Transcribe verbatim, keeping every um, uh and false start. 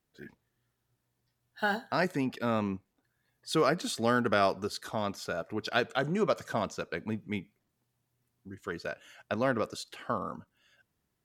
Huh? I think, um, so I just learned about this concept, which I, I knew about the concept. Let me rephrase that. I learned about this term.